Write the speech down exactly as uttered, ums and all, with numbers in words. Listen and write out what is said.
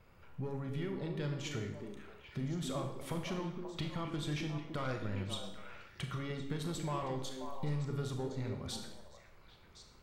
We'll review and demonstrate the use of functional decomposition diagrams to create business models in the Visible Analyst.